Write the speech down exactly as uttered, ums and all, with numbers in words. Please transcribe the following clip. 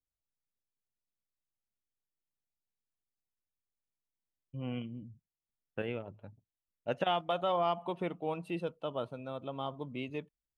हम्म। सही बात है। अच्छा आप बताओ, आपको फिर कौन सी सत्ता पसंद है? मतलब आपको बीजेपी